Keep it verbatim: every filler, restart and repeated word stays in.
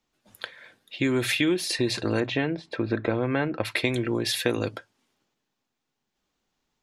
He refused his allegiance to the government of King Louis Philippe.